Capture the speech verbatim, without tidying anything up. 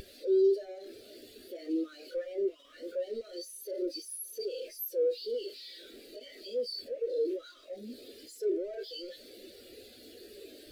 older than my grandma, and grandma is seventy-six, so he, that is old, wow, still working.